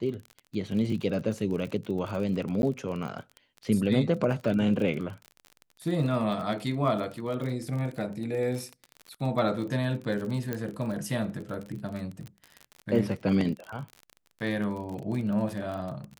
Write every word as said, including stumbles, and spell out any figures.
compartir. Y eso ni siquiera te asegura que tú vas a vender mucho o nada. Simplemente Sí, para estar en regla. sí, no, aquí igual, aquí igual el registro mercantil es, es como para tú tener el permiso de ser comerciante prácticamente. Pero, Exactamente. Ajá. pero, uy, no, o sea,